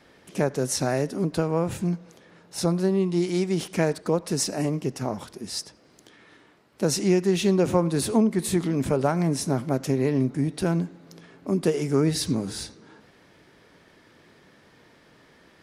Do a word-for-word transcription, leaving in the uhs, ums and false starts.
der Zeit unterworfen, sondern in die Ewigkeit Gottes eingetaucht ist. Das Irdische in der Form des ungezügelten Verlangens nach materiellen Gütern und der Egoismus,